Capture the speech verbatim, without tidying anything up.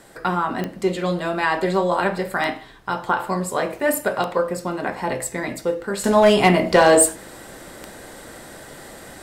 um, a digital nomad. There's a lot of different uh, platforms like this, but Upwork is one that I've had experience with personally, and it does